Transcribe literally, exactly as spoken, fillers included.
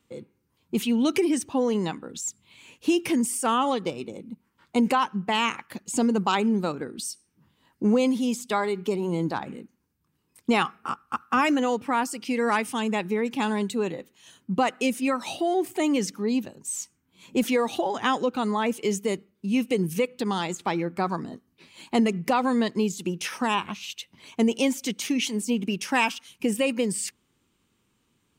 if you look at his polling numbers, he consolidated and got back some of the Biden voters when he started getting indicted. Now, I'm an old prosecutor. I find that very counterintuitive. But if your whole thing is grievance, if your whole outlook on life is that you've been victimized by your government and the government needs to be trashed and the institutions need to be trashed because they've been